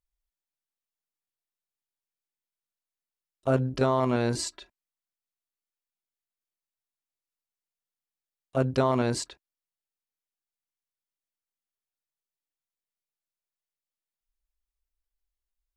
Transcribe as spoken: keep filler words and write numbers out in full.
Adonist, Adonist.